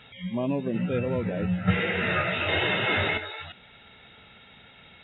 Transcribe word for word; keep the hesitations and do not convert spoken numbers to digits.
Come on over and say hello, guys.